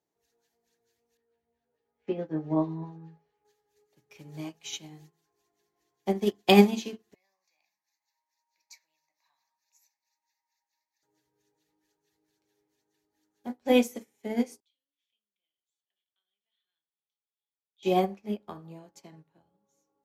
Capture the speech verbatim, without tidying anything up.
Feel the warmth, the connection, and the energy building between the palms. And place the first gently on your temples.